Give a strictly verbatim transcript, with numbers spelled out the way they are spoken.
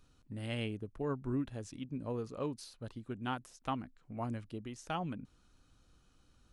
Nay, the poor brute has eaten all his oats, but he could not stomach one of Gibbey's salmon.